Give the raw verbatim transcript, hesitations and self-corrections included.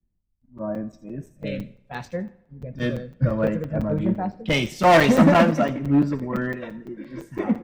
Ryan's face. Hey, faster? You get to the, the, like, get to the conclusion faster? Okay, sorry, sometimes I lose a word and it just happens.